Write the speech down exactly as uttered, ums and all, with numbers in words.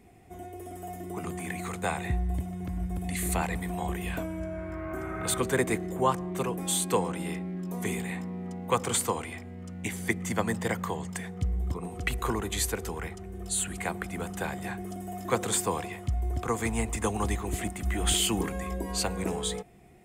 quello di ricordare, di fare memoria. Ascolterete quattro storie vere, quattro storie effettivamente raccolte con un piccolo registratore sui campi di battaglia. Quattro storie provenienti da uno dei conflitti più assurdi, sanguinosi